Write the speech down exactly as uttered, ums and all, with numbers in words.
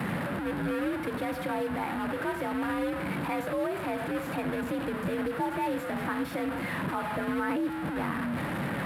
to just draw it back, uh, because your mind has always has this tendency to think, because that is the function of the mind. Yeah.